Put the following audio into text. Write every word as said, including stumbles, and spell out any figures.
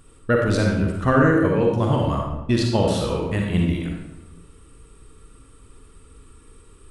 Representative Carter of Oklahoma is also an Indian.